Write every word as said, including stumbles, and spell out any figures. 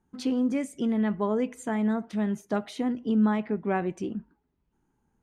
changes in anabolic signal transduction in microgravity.